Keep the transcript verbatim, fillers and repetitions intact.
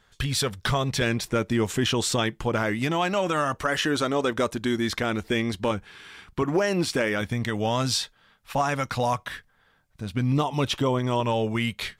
piece of content that the official site put out. You know, I know there are pressures. I know they've got to do these kind of things, but but Wednesday, I think it was, five o'clock. There's been not much going on all week.